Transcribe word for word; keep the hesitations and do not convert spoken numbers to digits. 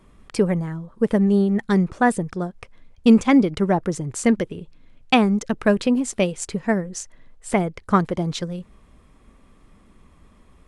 to her now with a mean, unpleasant look, intended to represent sympathy, and, approaching his face to hers, said confidentially,